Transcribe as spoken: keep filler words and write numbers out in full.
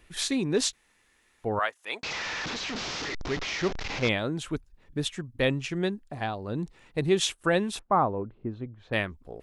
You've seen this before, I think. Mister Pickwick shook hands with Mister Benjamin Allen, and his friends followed his example.